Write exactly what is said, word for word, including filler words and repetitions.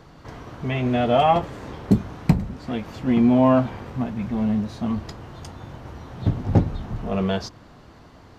Main nut off. Looks like three more. Might be going into some. What a mess.